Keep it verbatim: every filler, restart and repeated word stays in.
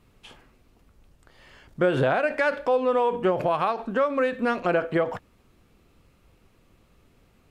Biz harakat qo'llanib, Jumhuriyet Halk Cumhuriyetining irq yo'q